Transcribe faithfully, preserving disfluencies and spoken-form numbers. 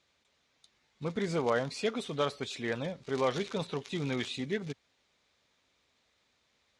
Мы призываем все государства-члены приложить конструктивные усилия к достижению